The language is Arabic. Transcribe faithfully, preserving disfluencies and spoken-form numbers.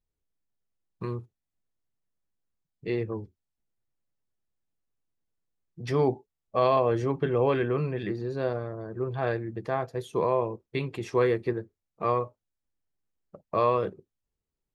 إمم. إيه هو؟ جوب. آه، جوب اللي هو اللي لون الإزازة لونها البتاع تحسّه آه pink شوية كده. آه. آه.